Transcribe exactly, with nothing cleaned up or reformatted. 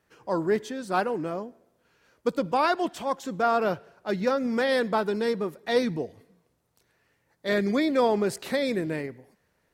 or riches, I don't know. But the Bible talks about a, a young man by the name of Abel. And we know him as Cain and Abel.